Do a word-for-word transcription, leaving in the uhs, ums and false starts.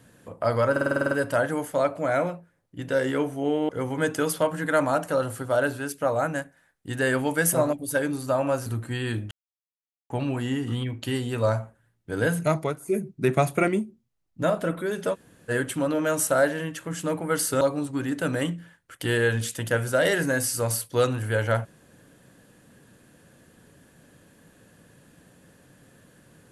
Agora de tarde eu vou falar com ela e daí eu vou eu vou meter os papos de Gramado, que ela já foi várias vezes pra lá, né? E daí eu vou ver se ela Ah, não consegue nos dar umas do que como ir e em o que ir lá. Beleza? ah, pode ser. Daí passa pra mim. Não, tranquilo então. Daí eu te mando uma mensagem, a gente continua conversando lá com os guri também, porque a gente tem que avisar eles, né, esses nossos planos de viajar.